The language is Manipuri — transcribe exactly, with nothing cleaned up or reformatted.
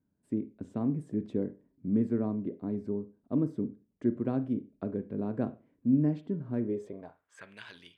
ꯁꯤ ꯑꯁꯥꯝꯒꯤ ꯁꯤꯜꯆꯔ, ꯃꯤꯖꯣꯔꯥꯝꯒꯤ ꯑꯥꯏꯖꯣꯜ ꯑꯃꯁꯨꯡ ꯇ꯭ꯔꯤꯄꯨꯔꯥꯒꯤ ꯑꯒꯔꯇꯂꯥꯒ ꯅꯦꯁꯅꯦꯜ ꯍꯥꯏꯋꯦꯁꯤꯡꯅ ꯁꯝꯅꯍꯜꯂꯤ꯫